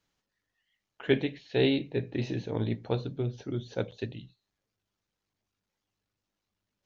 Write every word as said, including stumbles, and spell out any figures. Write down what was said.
Critics say that this is only possible through subsidies.